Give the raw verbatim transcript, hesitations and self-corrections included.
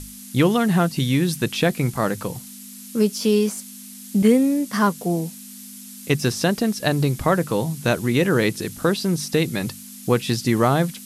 You'll learn how to use the checking particle, which is 는다고. It's a sentence-ending particle that reiterates a person's statement which is derived